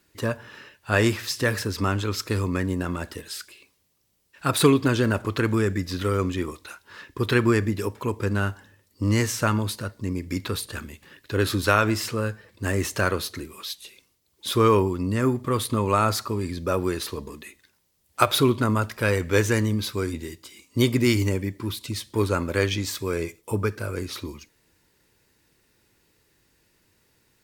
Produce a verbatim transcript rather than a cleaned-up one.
a ich vzťah sa z manželského mení na materský. Absolútna žena potrebuje byť zdrojom života. Potrebuje byť obklopená nesamostatnými bytosťami, ktoré sú závislé na jej starostlivosti. Svojou neúprosnou láskou ich zbavuje slobody. Absolútna matka je väzením svojich detí. Nikdy ich nevypustí spoza mreží svojej obetavej služby.